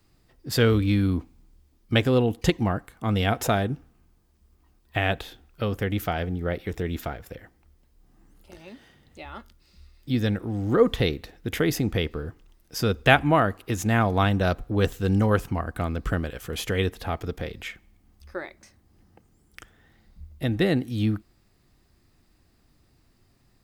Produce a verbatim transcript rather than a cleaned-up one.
So you make a little tick mark on the outside at O thirty-five, and you write your thirty-five there. Okay, yeah. You then rotate the tracing paper so that that mark is now lined up with the north mark on the primitive, or straight at the top of the page. Correct. And then you